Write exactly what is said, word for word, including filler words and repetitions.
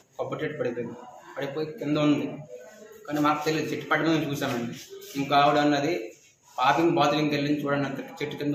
కొబ్బరి చెట్టు పడిపోయింది. పడిపోయి కింద ఉంది కానీ మాకు తెలియదు, చెట్టు పడడం చూసామండి. ఇంకా ఆవిడ అన్నది పాపింగ్ బాత్రూమ్కి వెళ్ళి చూడండి అంత చెట్టు కింద